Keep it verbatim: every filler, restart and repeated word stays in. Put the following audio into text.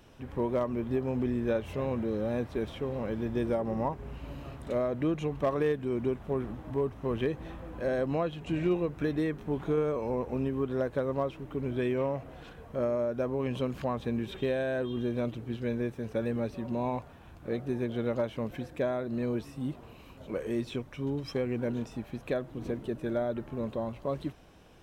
du programme de démobilisation, de réinsertion et de désarmement. Euh, d'autres ont parlé de d'autres pro projets. Euh, moi, j'ai toujours plaidé pour que, au, au niveau de la Casamance, pour que nous ayons euh, d'abord une zone franche industrielle où les entreprises viendraient s'installer massivement avec des exonérations fiscales, mais aussi et surtout faire une amnistie fiscale pour celles qui étaient là depuis longtemps. Je pense qu'il